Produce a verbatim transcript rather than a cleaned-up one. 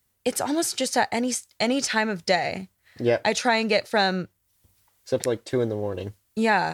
it's almost just at any any time of day. Yeah. I try and get from... Except like two in the morning. Yeah.